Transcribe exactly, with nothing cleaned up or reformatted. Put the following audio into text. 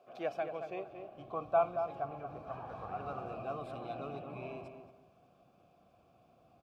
aquí a San José y contarles el camino que estamos recorriendo. Álvaro Delgado señaló de que